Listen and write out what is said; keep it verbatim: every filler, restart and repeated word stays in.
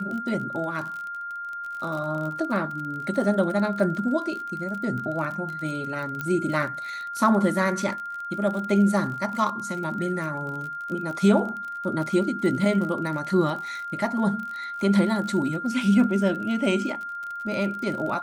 cũng tuyển ồ ạt. Ờ, tức là cái thời gian đầu người ta đang cần thu hút ý, thì người ta tuyển ồ ạt thôi, về làm gì thì làm. Sau một thời gian chị ạ, thì bắt đầu có tinh giản cắt gọn xem là bên nào bên nào thiếu, đội nào thiếu thì tuyển thêm, một đội nào mà thừa thì cắt luôn. Thì em thấy là chủ yếu của doanh nghiệp bây giờ cũng như thế chị ạ. Vậy em tuyển ồ ạt